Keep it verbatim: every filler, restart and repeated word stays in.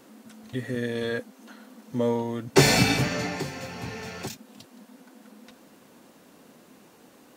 You hit mode.